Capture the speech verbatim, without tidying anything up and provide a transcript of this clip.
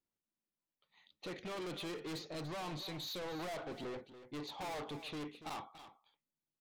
Technology is advancing so rapidly, it's hard to keep up.